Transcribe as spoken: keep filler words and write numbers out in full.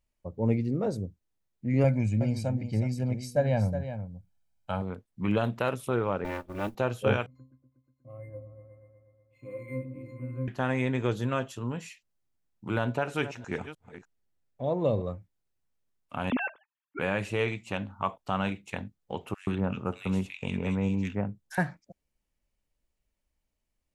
Bak ona gidilmez mi? Dünya gözüyle insan bir kere izlemek ister yani onu. Abi Bülent Ersoy var ya. Bülent Ersoy Evet. artık bir tane yeni gazino açılmış. Bülent Ersoy çıkıyor. Allah Allah. Aynen. Veya şeye gideceksin. Haktan'a gideceksin. Oturacaksın. Rakını içeceksin. Yemeğini yiyeceksin.